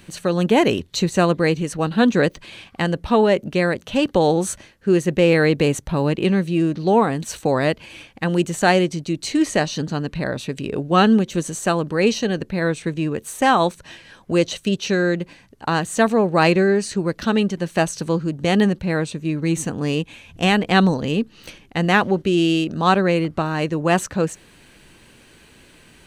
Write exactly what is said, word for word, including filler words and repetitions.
Ferlinghetti to celebrate his one hundredth. And the poet Garrett Caples, who is a Bay Area-based poet, interviewed Lawrence for it. And we decided to do two sessions on the Paris Review. One, which was a celebration of the Paris Review itself, which featured uh, several writers who were coming to the festival who'd been in the Paris Review recently, and Emily. And that will be moderated by the West Coast